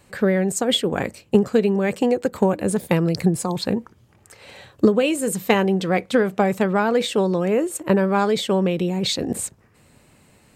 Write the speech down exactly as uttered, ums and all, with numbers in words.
career in social work, including working at the court as a family consultant. Louise is a founding director of both O'Reilly Shaw Lawyers and O'Reilly Shaw Mediations.